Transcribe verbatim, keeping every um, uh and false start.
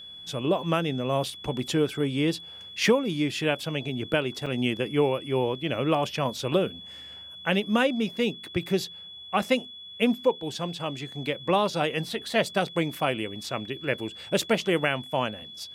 It's a lot of money in the last probably two or three years. Surely you should have something in your belly telling you that you're, you're you know, last chance saloon. And it made me think, because I think in football sometimes you can get blasé, and success does bring failure in some levels, especially around finance.